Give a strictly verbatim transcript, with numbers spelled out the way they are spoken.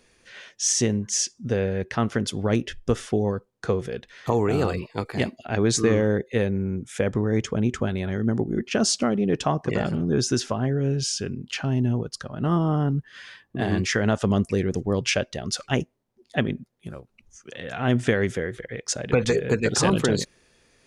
since the conference right before COVID. Oh, really? Um, okay. Yeah, I was there mm. in February twenty twenty, and I remember we were just starting to talk about, yeah. oh, there's this virus in China, what's going on? Mm. And sure enough, a month later, the world shut down. So I, I mean, you know, I'm very, very, very excited. But the, to, but the conference,